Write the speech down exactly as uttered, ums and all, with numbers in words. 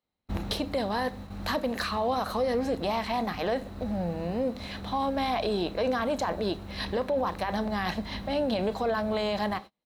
คิดเดี๋ยวว่าถ้าเป็นเขาอ่ะเขาจะรู้สึกแย่แค่ไหนแล้วพ่อแม่อีกแล้วงานที่จัดอีกแล้วประวัติการทำงานแม่งเห็นเป็นคนลังเลขนาด